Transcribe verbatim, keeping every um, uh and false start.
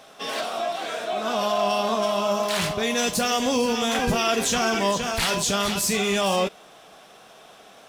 بین تموم پرچم و پرچم سیاه